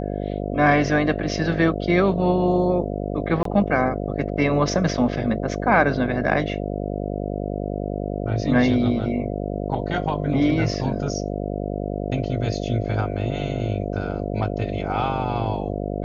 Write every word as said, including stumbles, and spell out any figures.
Mas eu ainda preciso ver o que eu vou, o que eu vou comprar, porque tem um orçamento, são ferramentas caras, não é verdade? Faz sentido, Aí, né? Qualquer hobby, no fim das isso. contas, tem que investir em ferramenta, material.